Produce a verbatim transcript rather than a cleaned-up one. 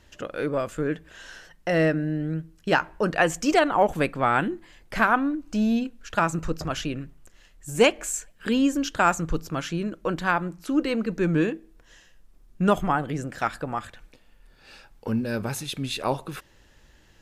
überfüllt. Ähm, ja, und als die dann auch weg waren, kamen die Straßenputzmaschinen. Sechs riesen Straßenputzmaschinen und haben zu dem Gebimmel nochmal einen riesen Krach gemacht. Und äh, was ich mich auch gefragt